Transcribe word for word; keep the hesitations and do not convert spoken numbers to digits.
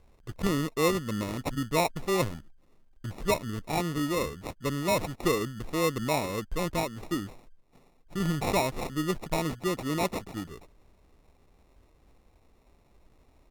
The king ordered the man to be brought before him, and struck me with angry words. Then Elisha stood before the marrow, turned out the feast, threw himself to be looked upon as guilty and executed.